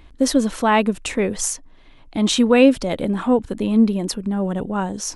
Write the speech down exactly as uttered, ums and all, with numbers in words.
This was a flag of truce, and she waved it in the hope that the Indians would know what it was.